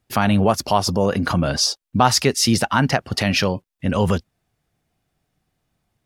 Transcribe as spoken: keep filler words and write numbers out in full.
defining what's possible in commerce. Basket sees the untapped potential in over